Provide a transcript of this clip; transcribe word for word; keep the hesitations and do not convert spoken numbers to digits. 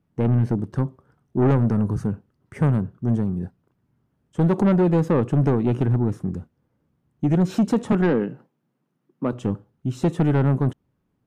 내면에서부터 올라온다는 것을 표현한 문장입니다. 존더 코만도에 대해서 좀 더 얘기를 해보겠습니다. 이들은 시체 처리를 맞죠. 이 시체 처리라는 건